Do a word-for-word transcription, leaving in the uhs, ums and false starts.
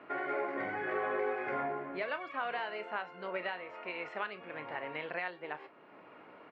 Y hablamos ahora de esas novedades que se van a implementar en el Real de la